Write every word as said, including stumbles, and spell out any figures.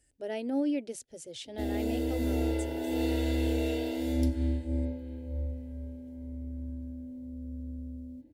But I know your disposition, and I make allowances.